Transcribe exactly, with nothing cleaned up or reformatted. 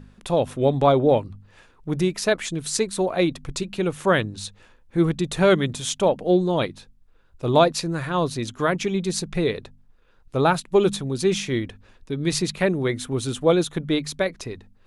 off one by one, with the exception of six or eight particular friends who had determined to stop all night. The lights in the houses gradually disappeared. The last bulletin was issued that Missus Kenwigs was as well as could be expected,